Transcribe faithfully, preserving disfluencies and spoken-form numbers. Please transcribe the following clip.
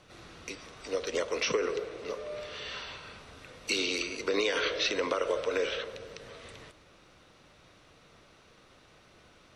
y no tenía consuelo, ¿no? Y venía, sin embargo, a poner